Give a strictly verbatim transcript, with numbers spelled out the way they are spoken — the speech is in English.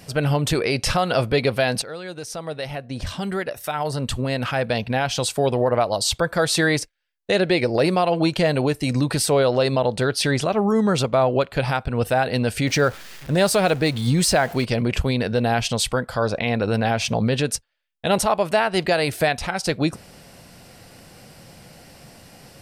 has been home to a ton of big events. Earlier this summer, they had the one hundred thousand to win High Bank Nationals for the World of Outlaws Sprint Car Series. They had a big late model weekend with the Lucas Oil Late Model Dirt Series. A lot of rumors about what could happen with that in the future. And they also had a big U S A C weekend between the National Sprint Cars and the National Midgets. And on top of that, they've got a fantastic week